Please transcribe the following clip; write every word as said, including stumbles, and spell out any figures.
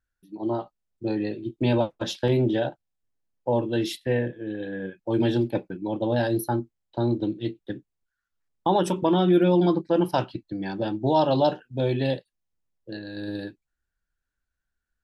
Ona böyle gitmeye başlayınca orada işte e, oymacılık yapıyordum. Orada bayağı insan tanıdım, ettim. Ama çok bana göre olmadıklarını fark ettim ya. Ben bu aralar böyle e,